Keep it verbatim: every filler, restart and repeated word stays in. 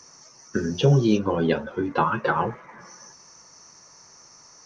唔鍾意外人去打攪